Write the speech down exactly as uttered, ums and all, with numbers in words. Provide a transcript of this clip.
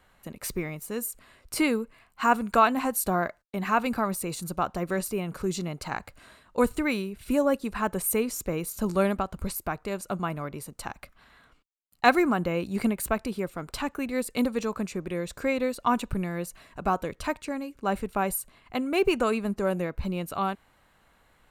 and experiences. Two, haven't gotten a head start in having conversations about diversity and inclusion in tech. Or three, feel like you've had the safe space to learn about the perspectives of minorities in tech. Every Monday, you can expect to hear from tech leaders, individual contributors, creators, entrepreneurs about their tech journey, life advice, and maybe they'll even throw in their opinions on